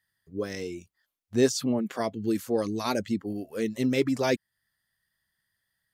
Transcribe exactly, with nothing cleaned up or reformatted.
way. This one probably for a lot of people, and, and maybe like